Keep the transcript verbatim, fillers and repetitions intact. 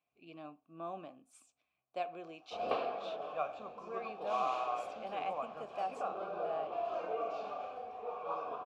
you know, moments that really change where you go next. And I think that that's something that